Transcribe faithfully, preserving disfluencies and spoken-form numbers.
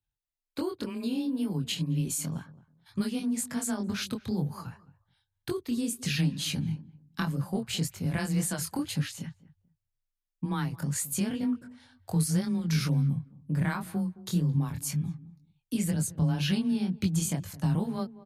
Тут мне не очень весело, но я не сказал бы, что плохо. Тут есть женщины, а в их обществе разве соскучишься? Майкл Стерлинг кузену Джону, графу Килмартину. Из расположения пятьдесят второго